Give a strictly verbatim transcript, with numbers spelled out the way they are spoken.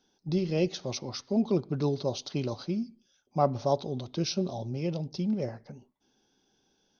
Die reeks was oorspronkelijk bedoeld als trilogie, maar bevat ondertussen al meer dan tien werken.